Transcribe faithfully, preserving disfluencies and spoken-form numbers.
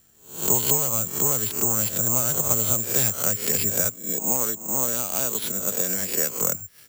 tuleva, tulevista duuneista, niin mä oon aika paljon saanut tehdä kaikkea sitä. Mulla oli, mulla oli ihan ajatuksena, että mä teen yhden kiertueen